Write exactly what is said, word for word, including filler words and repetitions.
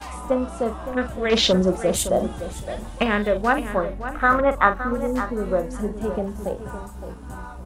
extensive perforations existed, and at one point, permanent activity to the ribs had taken place.